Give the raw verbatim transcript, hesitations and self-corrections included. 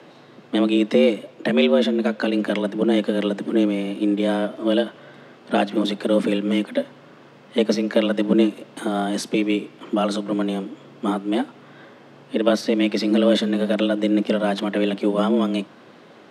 මෙම ගීතේ ටැමිල් වර්ෂන් එකක් කලින් කරලා තිබුණා. ඒක කරලා තිබුණේ මේ ඉන්දියා වල රාජ් මියුසික් කරව ෆිල්ම් එකකට. ඒක සිං කරලා තිබුණේ එස් පී බී බාලසුබ්‍රමණියම් මහත්මයා. ඊට පස්සේ මේකේ සිංහල වර්ෂන් එක කරලා දෙන්න කියලා රාජ් මට වෙලා කිව්වාම මම